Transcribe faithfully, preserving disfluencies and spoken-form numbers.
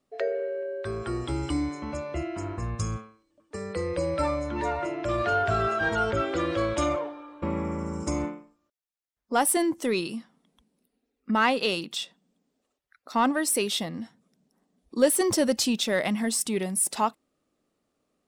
Lesson three. My age. Conversation. Listen to the teacher and her students talk.